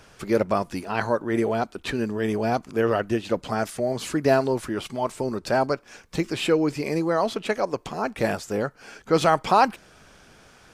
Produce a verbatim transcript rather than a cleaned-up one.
Forget about the iHeartRadio app, the TuneIn Radio app. They're our digital platforms. Free download for your smartphone or tablet. Take the show with you anywhere. Also, check out the podcast there because our podcast.